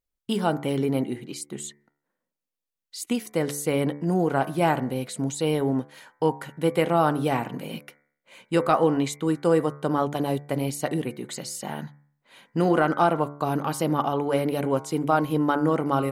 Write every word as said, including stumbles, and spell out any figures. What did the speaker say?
Ihanteellinen yhdistys. Stiftelsen Nora Järnvägsmuseum och Veteranjärnväg, joka onnistui toivottomalta näyttäneessä yrityksessään. Noran arvokkaan asema-alueen ja Ruotsin vanhimman normaali